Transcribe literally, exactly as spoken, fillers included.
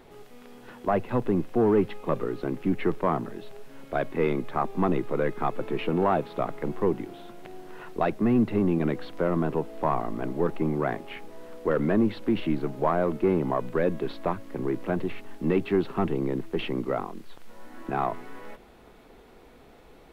like helping four H clubbers and future farmers by paying top money for their competition livestock and produce, like maintaining an experimental farm and working ranch where many species of wild game are bred to stock and replenish nature's hunting and fishing grounds. Now,